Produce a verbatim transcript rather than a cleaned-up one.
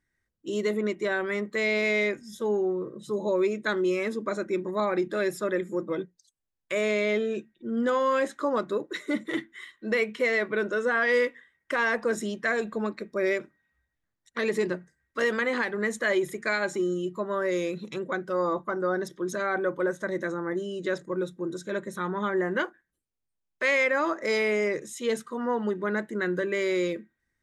Y definitivamente su, su hobby también, su pasatiempo favorito es sobre el fútbol. Él no es como tú, de que de pronto sabe cada cosita y como que puede, ahí le siento, puede manejar una estadística así como de en cuanto cuando van a expulsarlo, por las tarjetas amarillas, por los puntos que es lo que estábamos hablando, pero eh, sí es como muy buena atinándole